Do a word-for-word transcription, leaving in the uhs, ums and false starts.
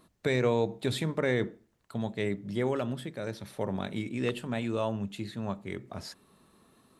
pero yo siempre como que llevo la música de esa forma y, y de hecho me ha ayudado muchísimo a que